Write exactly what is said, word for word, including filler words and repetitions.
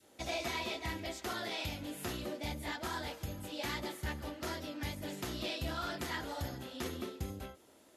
Nedelja jedan bez škole, emisiju deca vole, Klincijada svakom godin, majstorski je i od zavodi.